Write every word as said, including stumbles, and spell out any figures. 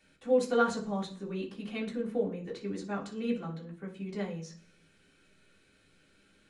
Towards the latter part of the week, he came to inform me that he was about to leave London for a few days.